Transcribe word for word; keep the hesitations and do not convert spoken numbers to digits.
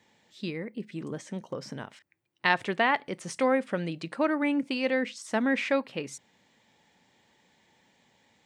here if you listen close enough. After that, it's a story from the Decoder Ring Theater Summer Showcase.